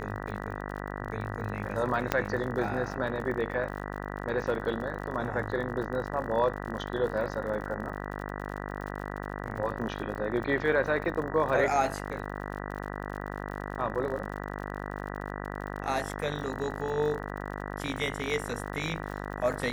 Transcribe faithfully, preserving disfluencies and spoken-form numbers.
बिल्कुल नहीं। और मैन्युफैक्चरिंग बिजनेस मैंने भी देखा है मेरे सर्कल में, तो मैन्युफैक्चरिंग बिजनेस ना बहुत मुश्किल होता है सर्वाइव करना, बहुत मुश्किल होता है, क्योंकि फिर ऐसा है कि तुमको हर एक आजकल हाँ बोलो बोलो आजकल लोगों को चीज़ें चाहिए सस्ती और चाहिए